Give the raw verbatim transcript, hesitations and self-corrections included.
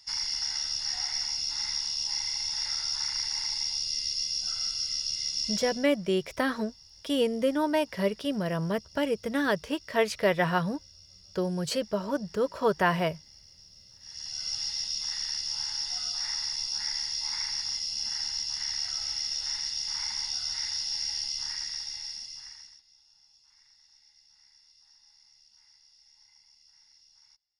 जब मैं देखता हूँ कि इन दिनों मैं घर की मरम्मत पर इतना अधिक खर्च कर रहा हूँ, तो मुझे बहुत दुख होता है।